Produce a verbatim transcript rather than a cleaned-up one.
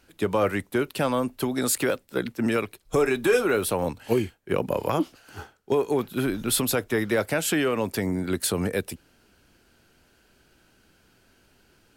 Jag bara ryckte ut kannan, tog en skvätt, lite mjölk. Hörru du, sa hon. Oj. Jag bara, va? Och, och som sagt, jag, jag kanske gör någonting liksom etik-